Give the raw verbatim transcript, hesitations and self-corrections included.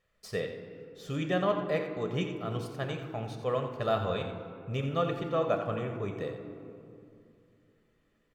ছে ছুইডেনত এক অধিক আনুষ্ঠানিক সংস্কৰণ খেলা হয় নিম্নলিখিত গাঁথনিৰ সৈতে: